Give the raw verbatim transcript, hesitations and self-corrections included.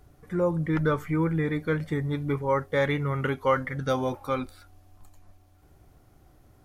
Whitlock did a few lyrical changes before Terry Nunn recorded the vocals.